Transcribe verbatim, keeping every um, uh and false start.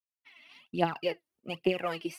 Ja ja ne kerroinkin